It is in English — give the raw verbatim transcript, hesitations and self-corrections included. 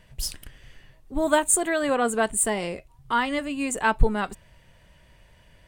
Well, that's literally what I was about to say. I never use Apple Maps.